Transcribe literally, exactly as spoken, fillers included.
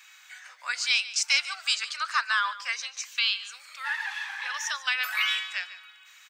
Ô, gente, teve um vídeo aqui no canal que a gente fez um tour pelo celular da Bonita.